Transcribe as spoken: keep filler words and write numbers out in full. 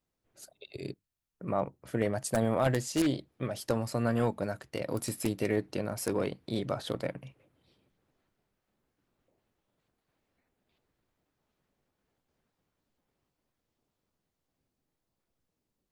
そういう、まあ、古い街並みもあるし、まあ、人もそんなに多くなくて落ち着いてるっていうのはすごいいい場所だよね。